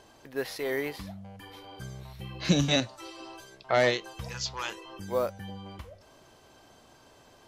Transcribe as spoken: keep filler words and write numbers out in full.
the series. Yeah. Alright, guess what? What?